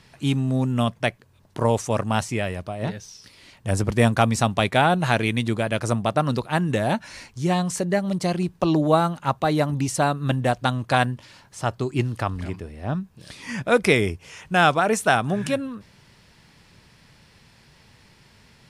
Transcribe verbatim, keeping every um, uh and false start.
Immunotek Pro Formasia ya Pak ya. Yes. Dan seperti yang kami sampaikan, hari ini juga ada kesempatan untuk Anda yang sedang mencari peluang apa yang bisa mendatangkan satu income, income. gitu ya. ya. Oke, okay. Nah Pak Arista, mungkin